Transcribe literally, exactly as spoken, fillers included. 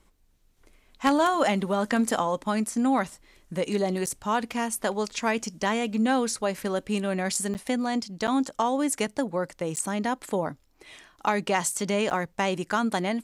Hello and welcome to All Points North, the Yle News podcast that will try to diagnose why Filipino nurses in Finland don't always get the work they signed up for. Our guests today are Päivi Kantanen